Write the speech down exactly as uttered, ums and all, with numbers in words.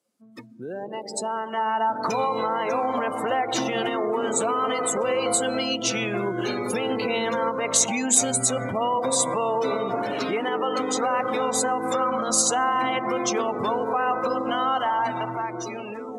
The next time that I caught my own reflection, it was on its way to meet you, thinking of excuses to postpone. You never looked like yourself from the side, but your profile could not hide the fact you knew